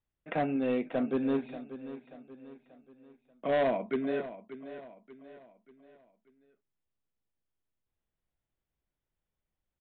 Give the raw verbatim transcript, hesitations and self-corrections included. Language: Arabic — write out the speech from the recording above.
كان كان بالنسبة اه بالن...